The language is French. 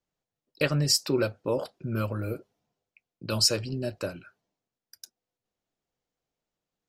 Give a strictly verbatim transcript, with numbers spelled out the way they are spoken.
Ernesto Laporte meurt le dans sa ville natale.